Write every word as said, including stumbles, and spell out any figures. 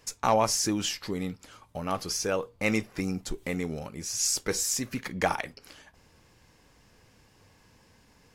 our sales training on how to sell anything to anyone. It's a specific guide.